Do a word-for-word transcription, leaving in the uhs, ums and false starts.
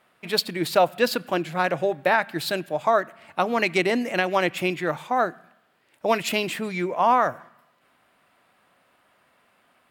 just to do self-discipline, to try to hold back your sinful heart. I want to get in and I want to change your heart. I want to change who you are.